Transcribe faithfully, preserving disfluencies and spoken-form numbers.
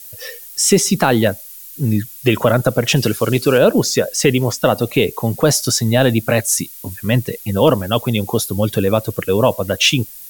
Se si taglia del quaranta per cento le forniture della Russia, si è dimostrato che con questo segnale di prezzi ovviamente enorme, no? Quindi un costo molto elevato per l'Europa, da cinque